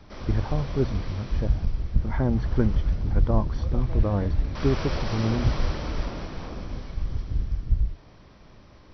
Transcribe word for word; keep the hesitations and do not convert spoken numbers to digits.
She had half risen from her chair, her hands clenched and her dark, startled eyes still fixed upon the window.